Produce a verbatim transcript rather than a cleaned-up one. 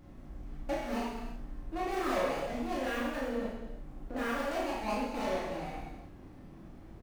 ไม่ได้แต่ที่น้ำมันน้ำมันไม่ได้แข็งใจแก